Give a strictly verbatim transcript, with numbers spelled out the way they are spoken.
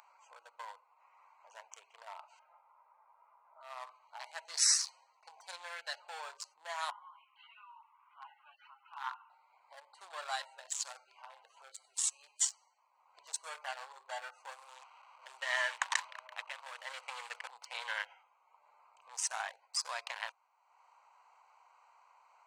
for the boat as I'm taking off. Um, I have this container that holds now life vests on top, and two more life vests are behind the first two seats. It just worked out a little better for me, and then I can hold anything in the container inside, so I can have